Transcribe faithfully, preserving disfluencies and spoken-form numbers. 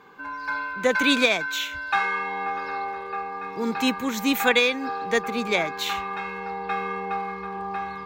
de trilleig. Un tipus diferent de trilleig.